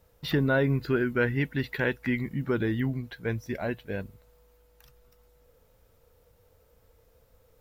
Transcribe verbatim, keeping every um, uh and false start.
Manche neigen zur Überheblichkeit gegenüber der Jugend, wenn sie alt werden.